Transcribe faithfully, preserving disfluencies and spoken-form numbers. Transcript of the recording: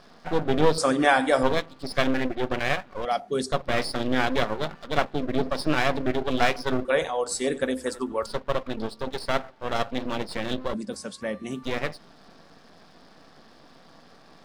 आपको वीडियो समझ में आ गया होगा कि किस कारण मैंने वीडियो बनाया और आपको इसका प्राइस समझ में आ गया होगा। अगर आपको वीडियो पसंद आया तो वीडियो को लाइक जरूर करें और शेयर करें फेसबुक व्हाट्सएप पर अपने दोस्तों के साथ। और आपने हमारे चैनल को अभी तक सब्सक्राइब नहीं किया है